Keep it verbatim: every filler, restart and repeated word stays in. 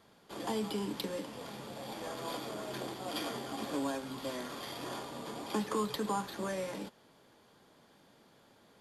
I didn't do it. So why were you there? My school's two blocks away. I